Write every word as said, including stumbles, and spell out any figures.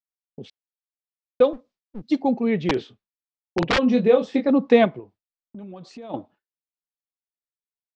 Então, o que concluir disso? O trono de Deus fica no templo, no Monte Sião.